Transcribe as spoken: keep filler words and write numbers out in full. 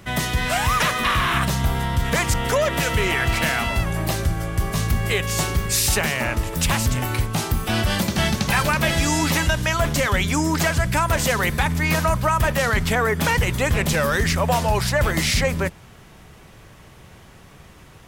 It's good to be a camel. It's sandtastic. Now I've been used in the military, used as a commissary, Bactrian or dromedary, carried many dignitaries of almost every shape and